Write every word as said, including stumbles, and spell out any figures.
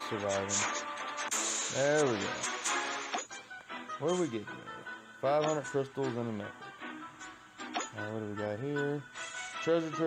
surviving. There we go. What do we get here? five hundred crystals and a network. Alright, what do we got here? Treasure chest.